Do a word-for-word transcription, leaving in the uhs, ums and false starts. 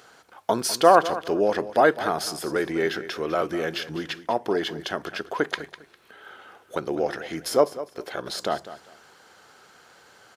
On startup, the water bypasses the radiator to allow the engine to reach operating temperature quickly. When the water heats up, the thermostat